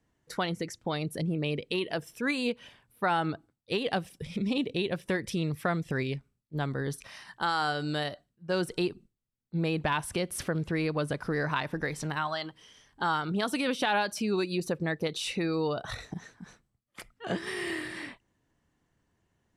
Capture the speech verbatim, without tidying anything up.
twenty-six points, and he made eight of three from eight of he made eight of thirteen from three numbers. Um, those eight made baskets from three was a career high for Grayson Allen. Um, he also gave a shout out to Jusuf Nurkic, who